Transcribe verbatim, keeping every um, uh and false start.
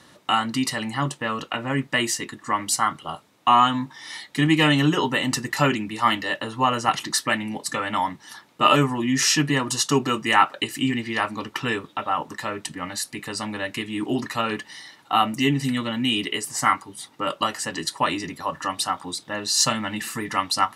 and detailing how to build a very basic drum sampler. I'm going to be going a little bit into the coding behind it, as well as actually explaining what's going on. But overall, you should be able to still build the app, if even if you haven't got a clue about the code, to be honest, because I'm going to give you all the code. Um, the only thing you're going to need is the samples. But like I said, it's quite easy to get hold of drum samples. There's so many free drum samples